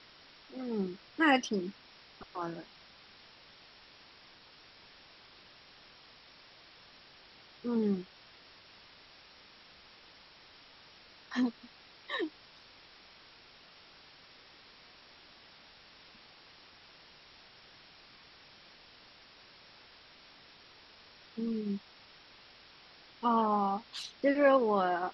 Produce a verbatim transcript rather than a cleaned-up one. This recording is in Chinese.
嗯，那还挺好的。嗯。嗯。哦，其实我